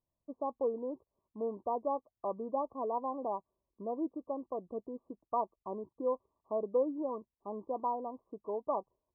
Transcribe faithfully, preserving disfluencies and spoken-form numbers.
दिसा पयलींच मुमताजाक अबिदा खाला वांगडा नवी चिकन पद्दती शिकपाक आनी त्यो हरदय येवन हांगच्या बायलांक शिकोवपाक